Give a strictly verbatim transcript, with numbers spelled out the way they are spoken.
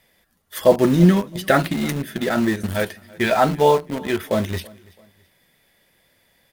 Frau Bonino, ich danke Ihnen für die Anwesenheit, Ihre Antworten und Ihre Freundlichkeit.